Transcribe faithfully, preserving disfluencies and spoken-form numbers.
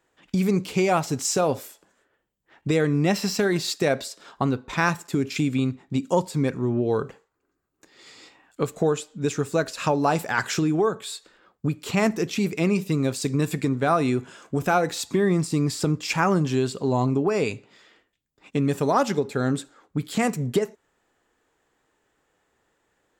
even chaos itself. They are necessary steps on the path to achieving the ultimate reward. Of course, this reflects how life actually works. We can't achieve anything of significant value without experiencing some challenges along the way. In mythological terms, we can't get